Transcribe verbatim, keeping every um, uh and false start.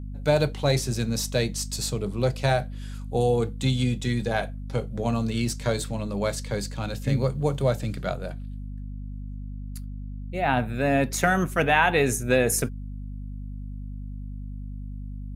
better places in the States to sort of look at, or do you do that, put one on the East Coast, one on the West Coast kind of thing? What, what do I think about that? Yeah, the term for that is the